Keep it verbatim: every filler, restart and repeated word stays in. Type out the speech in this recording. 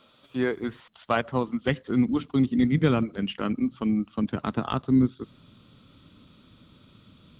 hier ist zweitausendsechzehn ursprünglich in den Niederlanden entstanden, von, von Theater Artemis.